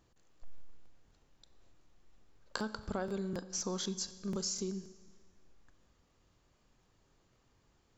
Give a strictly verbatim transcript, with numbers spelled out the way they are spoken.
как правильно сложить бассейн